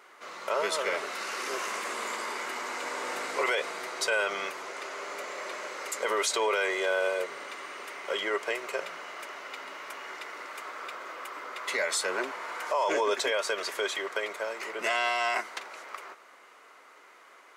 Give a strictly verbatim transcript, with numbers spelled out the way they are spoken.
Ah. Okay. What about, um, ever restored a, uh, a European car? T R seven. Oh, well, the T R seven is the first European car you would have? Nah.